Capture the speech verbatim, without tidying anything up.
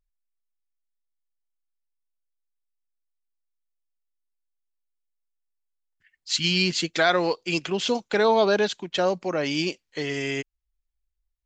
Sí, sí, claro. Incluso creo haber escuchado por ahí